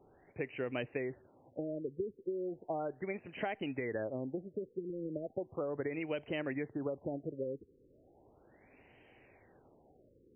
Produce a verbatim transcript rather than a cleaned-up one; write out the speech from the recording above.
picture of my face. And this is uh, doing some tracking data. And this is just doing a MacBook Pro, but any webcam or U S B webcam could work.